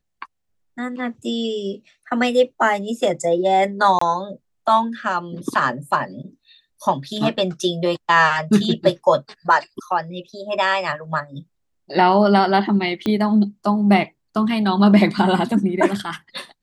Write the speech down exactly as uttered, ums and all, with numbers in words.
นั่นนะจีถ้าไม่ได้ไปนี่เสียใจแย่น้องต้องทำสารฝันของพี่ให้เป็นจริงโดยการที่ไปกดบัตรคอนให้พี่ให้ได้นะรู้ไหมแล้วแล้วแล้วทำไมพี่ต้องต้องแบกต้องให้น้องมาแบกภาระตรงนี้ด้วยล่ะคะ